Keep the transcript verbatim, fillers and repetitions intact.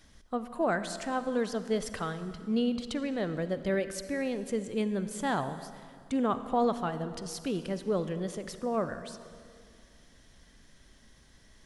Of course, travelers of this kind need to remember that their experiences in themselves do not qualify them to speak as wilderness explorers.